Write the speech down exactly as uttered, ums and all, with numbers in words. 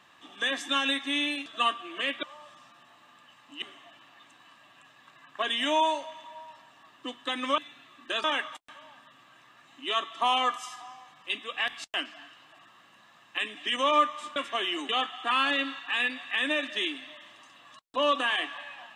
Nationality is not matter for you to convert your thoughts into action and devote for you your time and energy so that